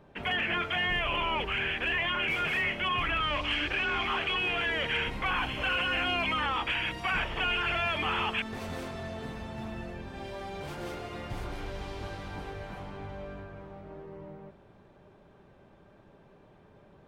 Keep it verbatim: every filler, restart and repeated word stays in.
Bernabeu, Real Madrid uno, Roma due, passa la Roma, passa la Roma.